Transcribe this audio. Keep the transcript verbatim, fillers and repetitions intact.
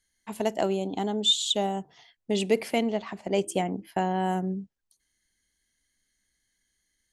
حفلات قوي يعني. انا مش مش بيك فان للحفلات يعني. ف